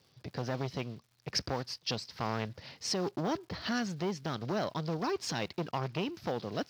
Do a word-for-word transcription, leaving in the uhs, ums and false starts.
because everything exports just fine. So what has this done? Well, on the right side in our game folder, let's